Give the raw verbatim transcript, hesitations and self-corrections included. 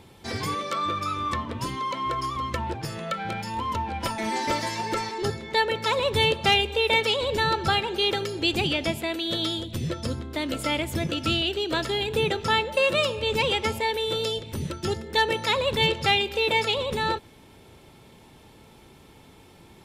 விஜயதசமி முத்தமிழ் சரஸ்வதி தேவி மகிழ்ந்திடும் பண்டிகை விஜயதசமி முத்தமிழ் கலைகள் தழைத்திடவே நாம்